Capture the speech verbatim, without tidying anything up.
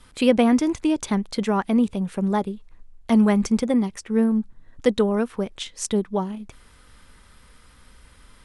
She abandoned the attempt to draw anything from Letty, and went into the next room, the door of which stood wide.